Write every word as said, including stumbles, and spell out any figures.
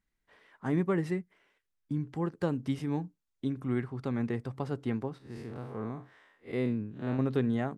A mí me parece importantísimo incluir justamente estos pasatiempos eh, en la monotonía